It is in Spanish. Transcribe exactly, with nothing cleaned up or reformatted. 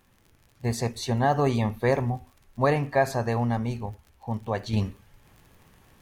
Decepcionado y enfermo, muere en casa de un amigo, junto a Jin.